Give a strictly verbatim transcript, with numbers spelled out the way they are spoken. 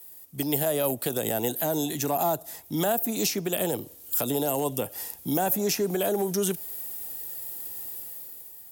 بالنهاية أو كذا. يعني الآن الإجراءات ما في إشي بالعلم، خلينا أوضح، ما في إشي بالعلم وبجوز